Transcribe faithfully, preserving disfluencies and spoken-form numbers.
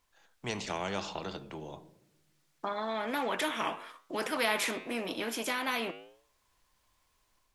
面条儿要好的很多。哦，那我正好，我特别爱吃玉米，尤其加拿大玉米。